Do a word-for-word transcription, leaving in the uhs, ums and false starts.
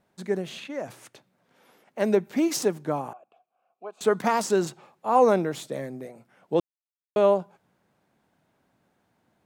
is going to shift. And the peace of God, which surpasses all understanding, will